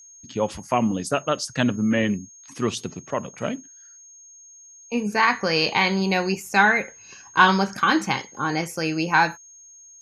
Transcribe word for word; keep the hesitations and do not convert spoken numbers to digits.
secure for families. That that's the kind of the main thrust of the product, right? Exactly. And, you know, we start um, with content. Honestly, we have